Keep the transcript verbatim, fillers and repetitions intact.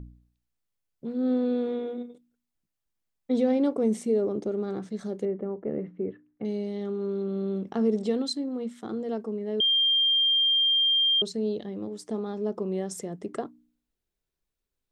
Mm, yo ahí no coincido con tu hermana, fíjate, tengo que decir. Em, a ver, yo no soy muy fan de la comida, eu- yo soy- a mí me gusta más la comida asiática.